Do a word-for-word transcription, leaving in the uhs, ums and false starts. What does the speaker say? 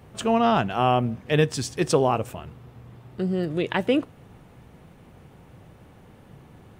what's going on? Um, and it's just it's a lot of fun. Mm-hmm. We I think